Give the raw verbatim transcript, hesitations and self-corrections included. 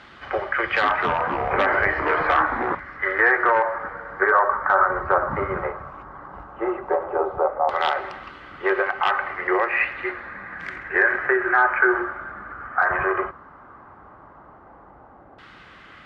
Współczucia dla Chrystusa i Jego wyrok kanonizacyjny. Dziś będzie ze mną raj. Jeden akt miłości więcej znaczył aniżeli